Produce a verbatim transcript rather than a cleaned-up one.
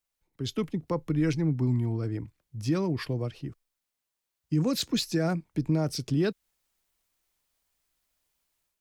Преступник по-прежнему был неуловим. Дело ушло в архив. И вот спустя пятнадцать лет